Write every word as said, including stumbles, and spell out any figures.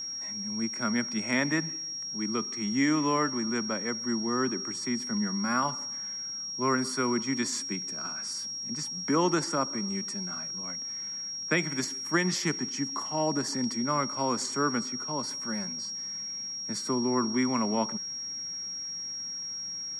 And we come empty-handed. We look to you, Lord. We live by every word that proceeds from your mouth, Lord. And so would you just speak to us and just build us up in you tonight, Lord. Thank you for this friendship that you've called us into. You not only call us servants, you call us friends. And so, Lord, we want to welcome.